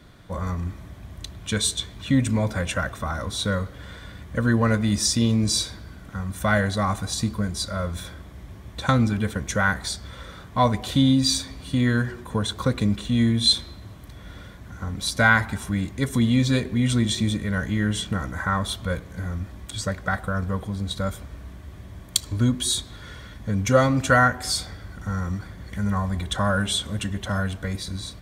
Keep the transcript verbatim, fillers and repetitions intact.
um, just huge multi-track files. So every one of these scenes um, fires off a sequence of tons of different tracks. All the keys here, of course, click and cues. Um, stack, if we if we use it, we usually just use it in our ears, not in the house, but um, just like background vocals and stuff. Loops and drum tracks, um, and then all the guitars, electric guitars, basses,